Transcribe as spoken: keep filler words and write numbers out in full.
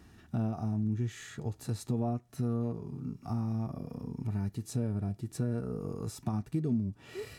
a můžeš odcestovat a vrátit se, vrátit se zpátky domů.